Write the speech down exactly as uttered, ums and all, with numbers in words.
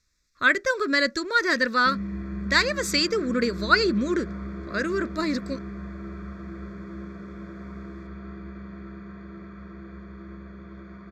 அடுத்தவங்க மேல தும்மாத அதர்வா. தயவு செய்து உன்னுடைய வாயை மூடு. அருவருப்பா இருக்கும்.